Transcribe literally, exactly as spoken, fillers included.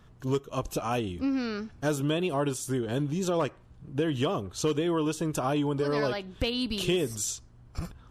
look up to I U, mm-hmm. as many artists do, and these are like they're young, so they were listening to I U when they when were like, like babies, kids.